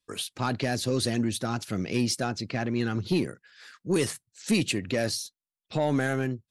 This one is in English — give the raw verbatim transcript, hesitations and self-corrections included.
podcast host Andrew Stotz from A. Stotz Academy, and I'm here with featured guest Paul Merriman,